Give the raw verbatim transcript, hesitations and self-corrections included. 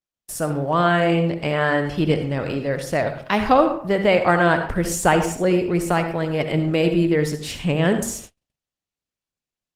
some wine, and he didn't know either. So I hope that they are not precisely recycling it, and maybe there's a chance